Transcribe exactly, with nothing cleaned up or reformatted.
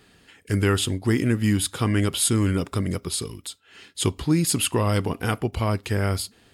And there are some great interviews coming up soon in upcoming episodes. So please subscribe on Apple Podcasts,